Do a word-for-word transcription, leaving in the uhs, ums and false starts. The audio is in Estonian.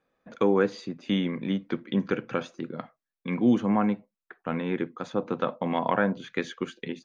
NetOS-i tiim liitub Intertrustiga ning uus omanik planeerib kasvatada oma arenduskeskust Eestis.